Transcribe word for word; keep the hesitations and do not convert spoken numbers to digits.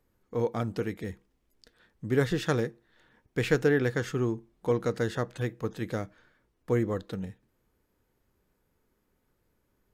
ও আন্তরিকে। বিরাশি সালে পেশাদারি লেখা শুরু কলকাতায় সাপ্তাহিক পত্রিকা পরিবর্তনে।